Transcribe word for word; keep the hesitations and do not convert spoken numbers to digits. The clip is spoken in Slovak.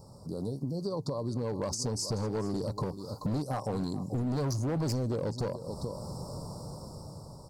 Ja ne, nejde o to, aby sme o vlastenstve hovorili ako my a oni. Mne už vôbec nejde o to.